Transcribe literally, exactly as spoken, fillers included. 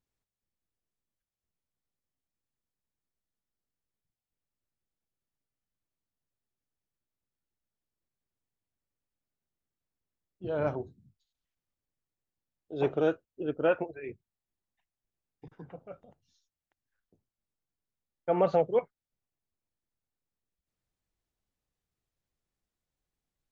يا لهوي. ذكريات ذكريات مؤذية. كم مرسى مطروح؟